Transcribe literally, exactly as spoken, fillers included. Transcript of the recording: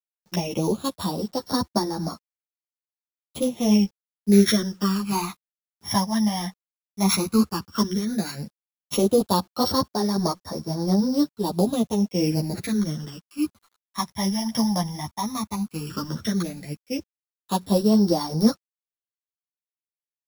đầy đủ hết thảy các pháp Ba La Mật. Thứ hai, Nirantara Savana là sự tu tập không gián đoạn. Sự tu tập có pháp Ba La Mật thời gian ngắn nhất là bốn mươi tăng kỳ và một trăm ngàn đại kiếp, hoặc thời gian trung bình là tám mươi tăng kỳ và một trăm ngàn đại kiếp, hoặc thời gian dài nhất